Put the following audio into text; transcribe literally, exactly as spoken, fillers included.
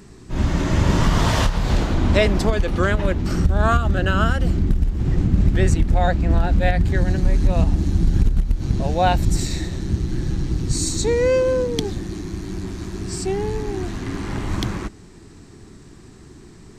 Heading toward the Brentwood Promenade. Busy parking lot back here. We're gonna make a, a left soon. Soon.